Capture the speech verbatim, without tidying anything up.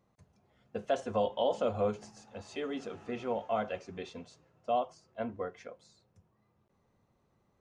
The festival also hosts a series of visual art exhibitions, talks and workshops.